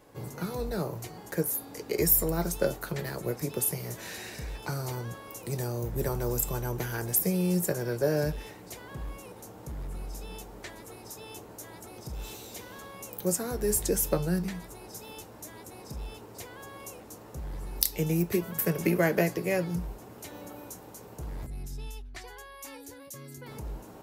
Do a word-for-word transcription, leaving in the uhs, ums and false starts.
I don't know, because it's a lot of stuff coming out where people saying, um, you know, we don't know what's going on behind the scenes, da da da da. Was all this just for money? And these people finna be right back together?